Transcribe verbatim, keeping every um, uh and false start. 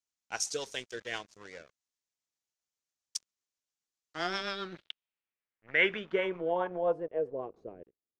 I still think they're down three oh. Um, maybe game one wasn't as lopsided.